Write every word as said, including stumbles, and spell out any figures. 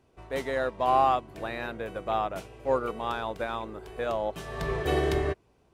Big Air Bob landed about a quarter mile down the hill.